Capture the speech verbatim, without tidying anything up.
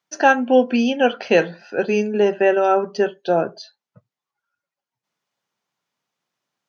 Oes gan bob un o'r cyrff yr un lefel o awdurdod?